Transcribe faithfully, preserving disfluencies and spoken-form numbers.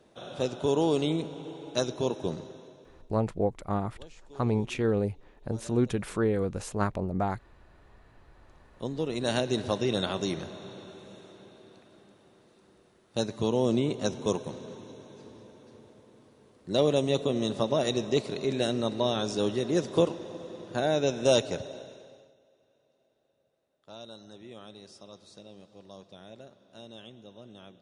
فاذكروني أذكركم. Blunt walked aft, humming cheerily, and saluted Freya with a slap on the back. انظر إلى هذه الفضيلة العظيمة. فاذكروني أذكركم. لو لم يكن من فضائل الذكر إلا أن الله عز وجل يذكر هذا الذاكر. قال النبي عليه الصلاة والسلام يقول الله تعالى: أنا عند ظن عبدي